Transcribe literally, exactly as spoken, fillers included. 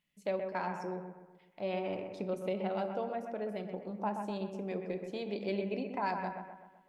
se é o caso é, que você relatou, mas, por exemplo, um paciente meu que eu tive, ele gritava.